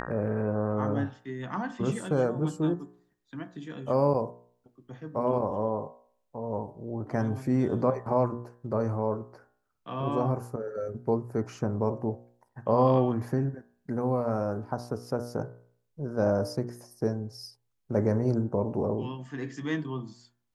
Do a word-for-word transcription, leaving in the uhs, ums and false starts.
عمل آه في عمل في جي بروس اي جو بروس مثلا، ويلس. كنت سمعت جي اي جو، اه كنت بحبه اه برضه. اه اه وكان عمل في داي هارد داي هارد وظهر اه في بول فيكشن برضو. اه اه اه والفيلم اللي هو الحاسة السادسة، ذا سيكث سينس، ده جميل برضو أوي. وفي الاكسباندبلز.